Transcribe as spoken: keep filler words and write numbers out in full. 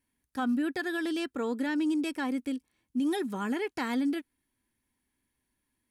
കമ്പ്യൂട്ടറുകളിലെ പ്രോഗ്രാമിംഗിൻറെ കാര്യത്തിൽ നിങ്ങൾ വളരെ ടാലന്റഡ്